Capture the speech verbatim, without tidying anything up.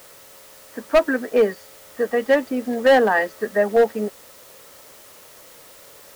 The problem is that they don't even realize that they're walking